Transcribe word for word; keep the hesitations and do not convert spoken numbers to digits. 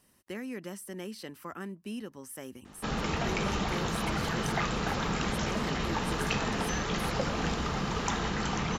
They're your destination for unbeatable savings.